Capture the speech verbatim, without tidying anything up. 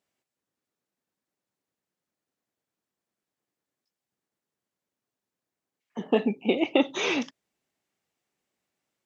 ¿Qué?